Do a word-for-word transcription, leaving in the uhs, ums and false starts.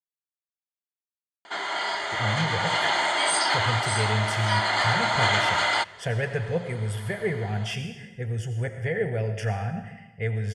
Tiny Work for him to get into comic publishing. So I read the book. It was very raunchy. It was w- very well drawn. It was